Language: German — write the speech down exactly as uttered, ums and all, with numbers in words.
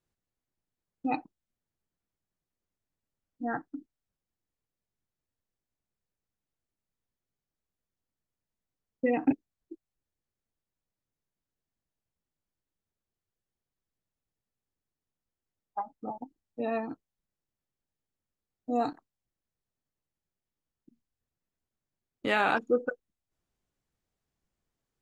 Ja, ja, ja, ja, ja, ja. Ja, also